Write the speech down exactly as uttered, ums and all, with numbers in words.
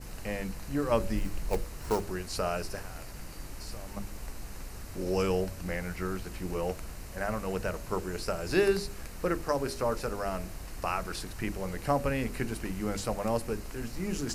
and you're of the appropriate size to have some loyal managers, if you will. And I don't know what that appropriate size is, but it probably starts at around five or six people in the company. It could just be you and someone else, but there's usually